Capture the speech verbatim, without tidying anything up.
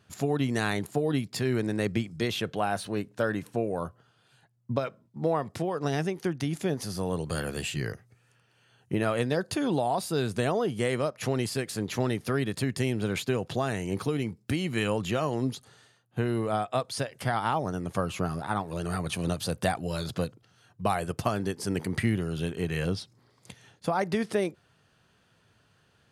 forty-nine forty-two, and then they beat Bishop last week thirty-four. But more importantly, I think their defense is a little better this year. You know, in their two losses, they only gave up twenty-six and twenty-three to two teams that are still playing, including Beeville Jones, who uh, upset Cal Allen in the first round. I don't really know how much of an upset that was, but by the pundits and the computers, it, it is. So I do think